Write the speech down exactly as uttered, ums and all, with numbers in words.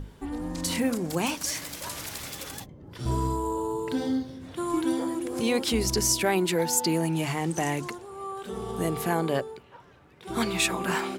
Too wet? You accused a stranger of stealing your handbag, then found it on your shoulder.